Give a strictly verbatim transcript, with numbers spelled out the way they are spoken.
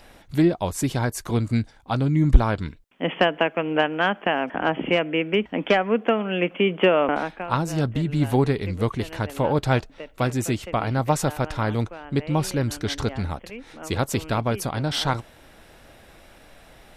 will aus Sicherheitsgründen anonym bleiben. Asia Bibi wurde in Wirklichkeit verurteilt, weil sie sich bei einer Wasserverteilung mit Moslems gestritten hat. Sie hat sich dabei zu einer Schar